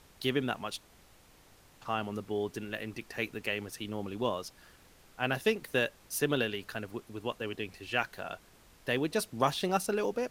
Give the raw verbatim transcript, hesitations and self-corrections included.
give him that much time on the ball, didn't let him dictate the game as he normally was. And I think that similarly, kind of w- with what they were doing to Xhaka, they were just rushing us a little bit.